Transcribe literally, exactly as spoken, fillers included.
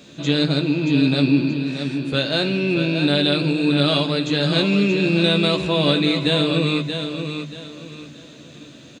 جهنم فأن له نار جهنم خالدا